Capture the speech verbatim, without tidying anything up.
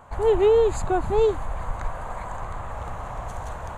Woohoo, Scruffy!